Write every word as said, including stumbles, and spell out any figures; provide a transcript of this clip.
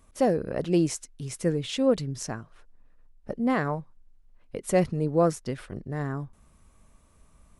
So, at least, he still assured himself. But now, it certainly was different now.